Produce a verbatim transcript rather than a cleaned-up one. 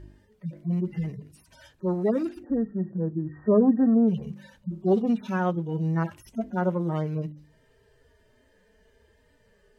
and independence. The race cases may be so demeaning, the golden child will not step out of alignment